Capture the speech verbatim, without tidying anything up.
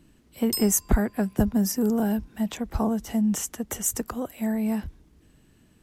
It is part of the Missoula Metropolitan Statistical Area.